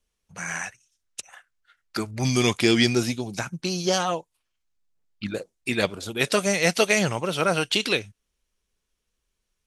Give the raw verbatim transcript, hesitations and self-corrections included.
Marica, todo el mundo nos quedó viendo así como, ¿están pillado? Y la, y la profesora, ¿esto qué, esto qué es? No, profesora, eso es chicle.